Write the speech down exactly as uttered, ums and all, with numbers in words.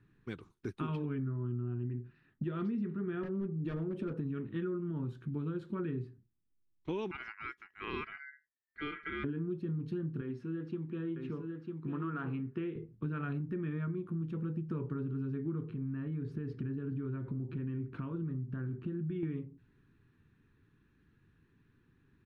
Mero, te Ah, escucho. bueno, bueno, dale, mira. Yo, a mí siempre me ha mu- llamado mucho la atención Elon Musk. ¿Vos sabes cuál es? ¿Cómo? Él en muchas, en muchas entrevistas él siempre ha dicho, Él siempre como ha no, la dicho. gente, o sea, la gente me ve a mí con mucha plata y todo, pero se los aseguro que nadie de ustedes quiere ser yo, o sea, como que en el caos mental que él vive,